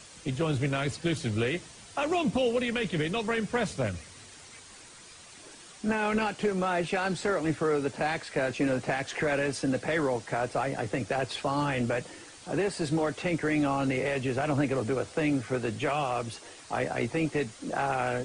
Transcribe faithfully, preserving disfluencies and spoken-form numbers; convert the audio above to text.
He joins me now exclusively. Uh, Ron Paul, what do you make of it? Not very impressed then? No, not too much. I'm certainly for the tax cuts, you know, the tax credits and the payroll cuts. I, I think that's fine, but uh, this is more tinkering on the edges. I don't think it'll do a thing for the jobs. I, I think that uh,